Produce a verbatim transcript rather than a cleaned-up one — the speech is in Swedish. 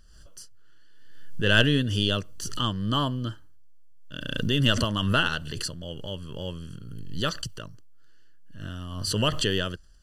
Det där är ju en helt annan det är en helt annan värld liksom av, av, av jakten. Så vart jag jävligt